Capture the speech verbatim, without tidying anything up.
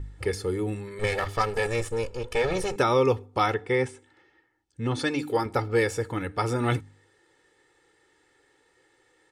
que soy un mega fan de Disney y que he visitado los parques no sé ni cuántas veces con el pase anual.